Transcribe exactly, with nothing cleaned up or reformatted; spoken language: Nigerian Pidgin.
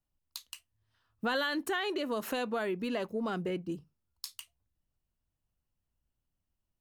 Valentine Day for February be like woman birthday.